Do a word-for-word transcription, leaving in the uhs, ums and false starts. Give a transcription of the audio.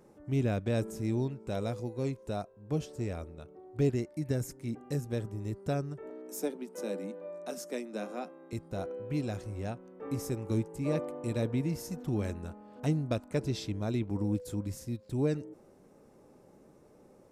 Mila behatziehun eta laurogeita bostean, bere idazki ezberdinetan, zerbitzari, azkaindara eta bilarria izen goitiak erabili zituen, hainbat katexima liburu itzuli zituen